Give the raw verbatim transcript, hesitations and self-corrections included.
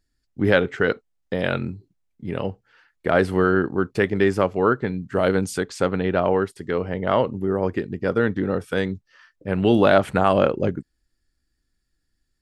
we had a trip, and, you know, guys were, were taking days off work and driving six, seven, eight hours to go hang out. And we were all getting together and doing our thing. And we'll laugh now at like